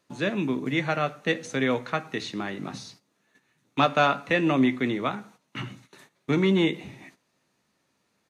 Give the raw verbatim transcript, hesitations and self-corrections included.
全部売り払ってそれを買ってしまいます。また天の御国は海に